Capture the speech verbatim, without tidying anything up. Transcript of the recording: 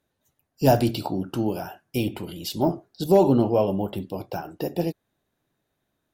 La viticoltura e il turismo svolgono un ruolo molto importante per